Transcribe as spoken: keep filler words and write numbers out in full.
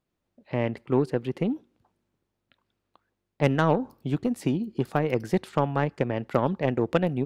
and close everything. And now you can see if I exit from my command prompt and open a new